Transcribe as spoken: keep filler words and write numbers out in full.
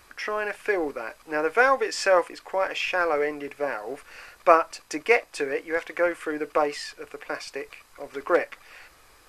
trying to fill that. Now the valve itself is quite a shallow ended valve, but to get to it you have to go through the base of the plastic of the grip.